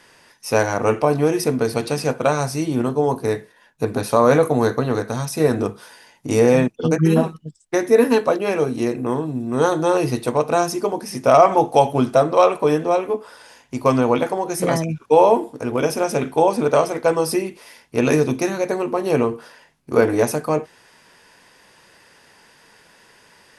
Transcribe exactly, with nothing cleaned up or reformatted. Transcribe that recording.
Se agarró el pañuelo y se empezó a echar hacia atrás así, y uno como que empezó a verlo como que, coño, ¿qué estás haciendo? Y él, ¿pero qué tienes, Imagínate. qué tienes en el pañuelo? Y él, no, nada, nada, y se echó para atrás así como que si estábamos ocultando algo, escondiendo algo, y cuando el guardia como que se le Claro. acercó, el guardia se le acercó, se le estaba acercando así, y él le dijo, ¿tú quieres que tenga el pañuelo? Y bueno, ya sacó el